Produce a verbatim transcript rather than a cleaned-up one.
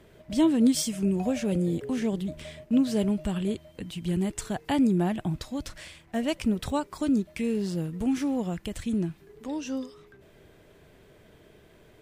Bienvenue si vous nous rejoignez. Aujourd'hui, nous allons parler du bien-être animal, entre autres, avec nos trois chroniqueuses. Bonjour Catherine. Bonjour.